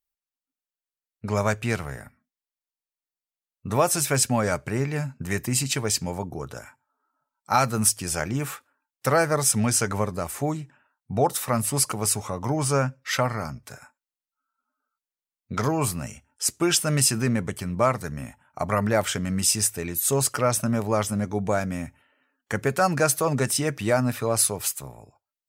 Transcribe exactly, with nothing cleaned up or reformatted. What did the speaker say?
Глава первая. двадцать восьмое апреля две тысячи восьмого года. Аденский залив, траверс мыса Гвардафуй, борт французского сухогруза «Шаранта». Грузный, с пышными седыми бакенбардами, обрамлявшими мясистое лицо с красными влажными губами, капитан Гастон Готье пьяно философствовал.